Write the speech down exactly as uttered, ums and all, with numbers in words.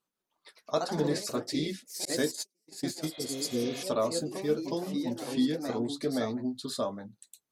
Administrativ setzt sie sich aus zwölf Straßenvierteln und vier Großgemeinden zusammen.